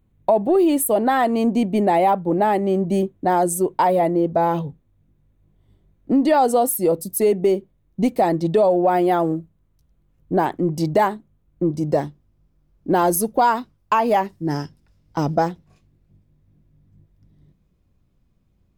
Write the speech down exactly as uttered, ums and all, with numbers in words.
Ọ bụghị sọ naanị ndị bi na ya bụ naanị ndị na-azụ ahịa n'ebe ahụ. Ndị ọzọ si ọtụtụ ebe dịka ndịda ọwụwa anyanwụ na ndịda ndịda na-azụkwa ahịa na Aba.